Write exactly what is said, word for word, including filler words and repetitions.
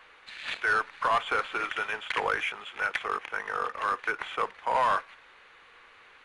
their processes and installations and that sort of thing are, are a bit subpar.